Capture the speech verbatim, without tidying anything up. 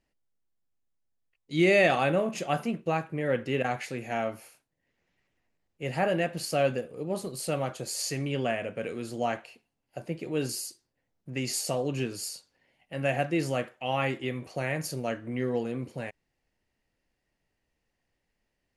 Yeah, I know. what you- I think Black Mirror did actually have. It had an episode that it wasn't so much a simulator, but it was like I think it was these soldiers, and they had these like eye implants and like neural implants.